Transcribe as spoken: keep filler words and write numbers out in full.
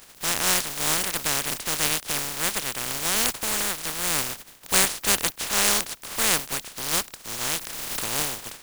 My eyes wandered about until they became riveted on one corner of the room, where stood a child's crib which looked like gold.